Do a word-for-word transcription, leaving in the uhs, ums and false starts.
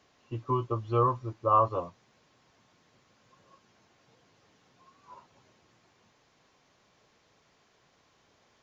He could observe the plaza.